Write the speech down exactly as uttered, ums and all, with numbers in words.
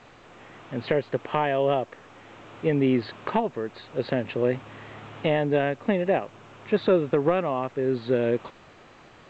and starts to pile up in these culverts, essentially, and uh, clean it out, just so that the runoff is uh,